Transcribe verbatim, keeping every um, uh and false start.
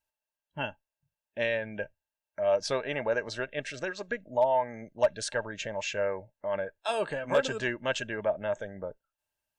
Huh. And uh, so anyway, that was really interesting. There was a big, long, like Discovery Channel show on it. Oh, okay. I've much ado, the... much ado about nothing, but